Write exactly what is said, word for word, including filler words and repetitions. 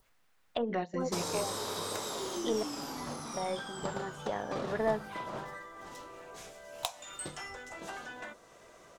El García sí que... cuerpo y la agradecen demasiado, de verdad.